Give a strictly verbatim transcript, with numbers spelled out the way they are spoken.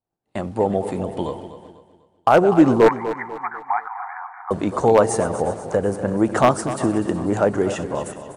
and bromophenol blue. I will be loading of E. coli sample that has been reconstituted in rehydration buff